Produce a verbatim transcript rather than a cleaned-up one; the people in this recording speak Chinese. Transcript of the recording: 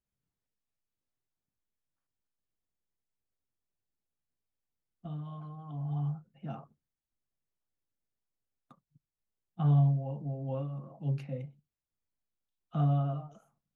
啊呀，啊，我我我 OK，呃。